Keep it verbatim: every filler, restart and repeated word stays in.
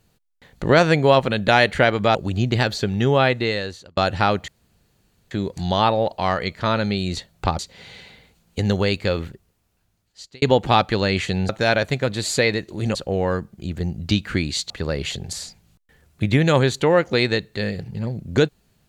But rather than go off on a diatribe about we need to have some new ideas about how to, to model our economies in the wake of stable populations, that I think I'll just say that we know, or even decreased populations. We do know historically that uh, you know good